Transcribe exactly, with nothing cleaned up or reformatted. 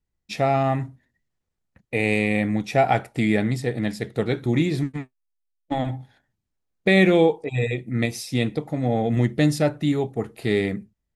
mucha, eh, mucha actividad en, mi se- en el sector de turismo, pero eh, me siento como muy pensativo porque